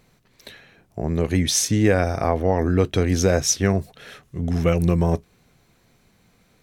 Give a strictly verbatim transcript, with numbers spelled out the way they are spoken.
On a réussi à avoir l'autorisation gouvernementale